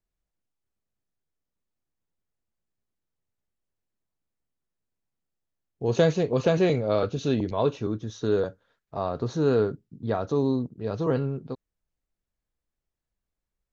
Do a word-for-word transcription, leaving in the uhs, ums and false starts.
我相信，我相信，呃，就是羽毛球，就是啊、都是亚洲亚洲人都